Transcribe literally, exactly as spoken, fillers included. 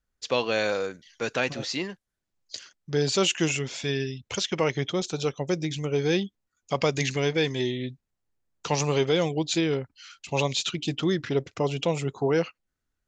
Sport, euh, peut-être Ouais. aussi, là. Ben, sache que je fais presque pareil que toi, c'est-à-dire qu'en fait, dès que je me réveille, enfin pas dès que je me réveille, mais quand je me réveille, en gros, tu sais, euh, je mange un petit truc et tout, et puis la plupart du temps, je vais courir.